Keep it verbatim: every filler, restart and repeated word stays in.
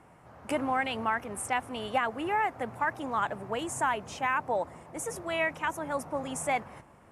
Good morning, Mark and Stephanie. Yeah, we are at the parking lot of Wayside Chapel. This is where Castle Hills police said